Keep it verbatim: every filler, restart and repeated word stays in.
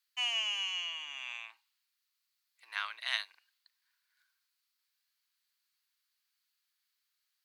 And now an N.